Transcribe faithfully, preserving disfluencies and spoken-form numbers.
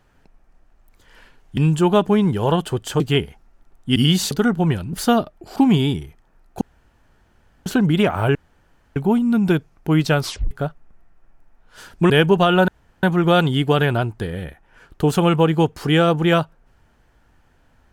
인조가 보인 여러 조처기 이 시들을 보면 흡사 훔이 것을 미리 알고 있는 듯 보이지 않습니까? 물론 내부 반란에 불과한 이괄의 난 때 도성을 버리고 부랴부랴